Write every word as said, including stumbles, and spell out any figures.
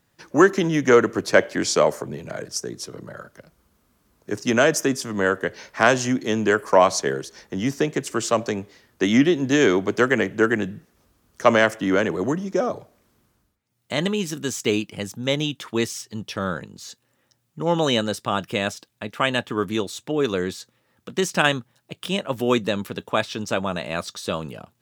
Where can you go to protect yourself from the United States of America? If the United States of America has you in their crosshairs and you think it's for something that you didn't do, but they're gonna they're gonna come after you anyway, where do you go? Enemies of the State has many twists and turns. Normally on this podcast, I try not to reveal spoilers, but this time I can't avoid them for the questions I want to ask Sonia.